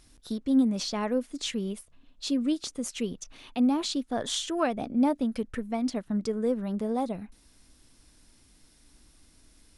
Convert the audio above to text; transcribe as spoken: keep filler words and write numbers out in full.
Keeping in the shadow of the trees, she reached the street, and now she felt sure that nothing could prevent her from delivering the letter.